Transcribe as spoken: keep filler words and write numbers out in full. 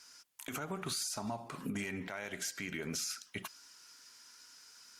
If I were to sum up the entire experience, it